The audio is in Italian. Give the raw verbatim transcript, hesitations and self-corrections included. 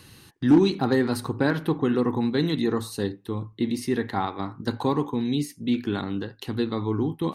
Lui aveva scoperto quel loro convegno di Rossetto, e vi si recava, d'accordo con miss Bigland, che aveva voluto